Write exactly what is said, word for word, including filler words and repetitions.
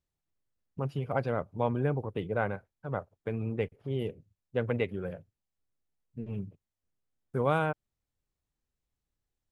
บางทีเขาอาจจะแบบมองเป็นเรื่องปกติก็ได้นะถ้าแบบเป็นเด็กที่ยังเป็นเด็กอยู่เลยอะอืมหรือว่า